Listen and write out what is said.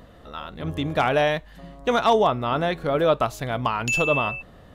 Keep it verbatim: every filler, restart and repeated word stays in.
難。咁點解咧？因為歐雲蘭咧佢有呢個特性係慢出啊嘛。